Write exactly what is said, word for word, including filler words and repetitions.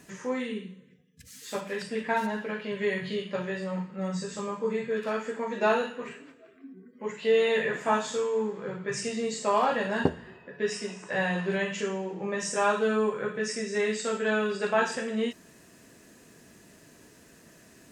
fui, só para explicar, né, para quem veio aqui, talvez não, não acessou meu currículo e tal, eu fui convidada por, porque eu faço, eu pesquiso em História, né, eu pesquis, é, durante o, o mestrado eu, eu pesquisei sobre os debates feministas